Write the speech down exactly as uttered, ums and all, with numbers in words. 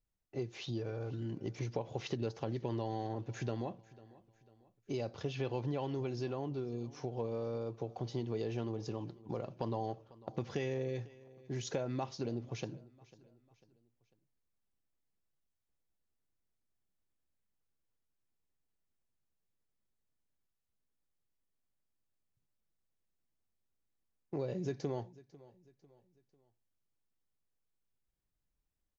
Et puis, euh, et puis je vais pouvoir profiter de l'Australie pendant un peu plus d'un mois. Et après, je vais revenir en Nouvelle-Zélande euh, pour, euh, pour continuer de voyager en Nouvelle-Zélande. Voilà, pendant à peu près jusqu'à mars de l'année prochaine. Ouais, exactement.